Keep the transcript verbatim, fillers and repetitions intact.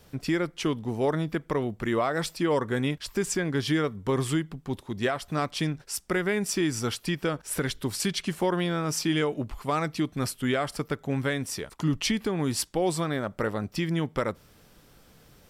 гарантират, че отговорните правоприлагащи органи ще се ангажират бързо и по подходящ начин с превенция и защита срещу всички форми на насилие, обхванати от настоящата конвенция, включително използване на превантивни оперативни